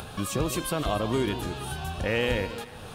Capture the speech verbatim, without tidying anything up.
Düz çalışıp sen araba üretiyoruz. Eee